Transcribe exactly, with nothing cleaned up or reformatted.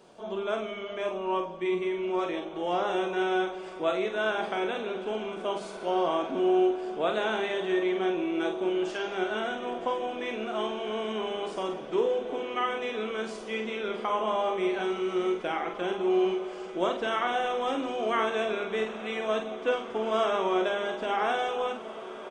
فضلا من ربهم ورضوانا وإذا حللتم فاصطادوا ولا يجرمنكم شنآن قوم أن صدوكم عن المسجد الحرام أن تعتدوا وتعاونوا على البر والتقوى ولا تعاونوا